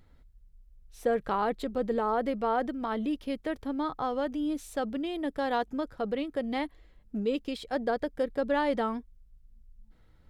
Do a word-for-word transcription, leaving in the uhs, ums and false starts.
सरकार च बदलाऽ दे बाद माली खेतर थमां आवा दियें सभनें नकारात्मक खबरें कन्नै में किश हद्दा तगर घबराए दा आं।